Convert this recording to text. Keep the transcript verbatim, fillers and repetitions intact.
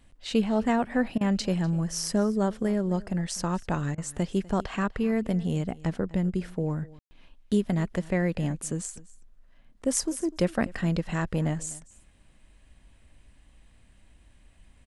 She held out her hand to him with so lovely a look in her soft eyes that he felt happier than he had ever been before, even at the fairy dances. This was a different kind of happiness.